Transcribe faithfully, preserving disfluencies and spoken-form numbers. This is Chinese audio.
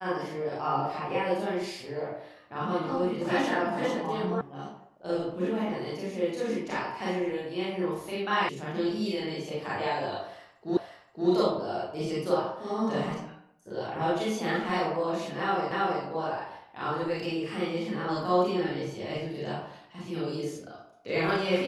的是，呃，卡地亚的钻石，然后你会觉得它闪快闪电吗？呃，不是快闪电，就是就是展它就是应该是那种飞脉传承意义的那些卡地亚的古古董的那些钻，对，还挺有意思的。然后之前还有过 Chanel 也 Chanel 也过来，然后就会给你看一些 Chanel 的高定的这些，哎，就觉得还挺有意思的。对，然后你也